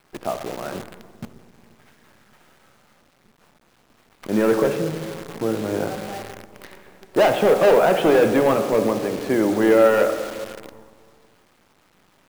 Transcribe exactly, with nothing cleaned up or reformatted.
the top of the line. Any other questions? Where am I at? Yeah, sure. Oh, actually, I do want to plug one thing too. We are